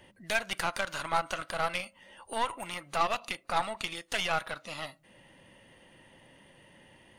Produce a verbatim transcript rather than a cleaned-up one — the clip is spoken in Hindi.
डर दिखाकर धर्मांतरण कराने और उन्हें दावत के कामों के लिए तैयार करते हैं।